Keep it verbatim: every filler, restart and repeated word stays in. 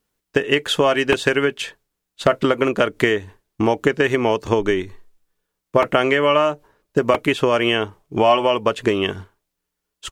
ਤੇ ਇੱਕ ਸਵਾਰੀ ਦੇ ਸਿਰ ਵਿੱਚ ਸੱਟ ਲੱਗਣ ਕਰਕੇ ਮੌਕੇ 'ਤੇ ਹੀ ਮੌਤ ਹੋ ਗਈ, ਪਰ ਟਾਂਗੇ ਵਾਲਾ ਤੇ ਬਾਕੀ ਸਵਾਰੀਆਂ ਵਾਲ-ਵਾਲ ਬਚ ਗਈਆਂ।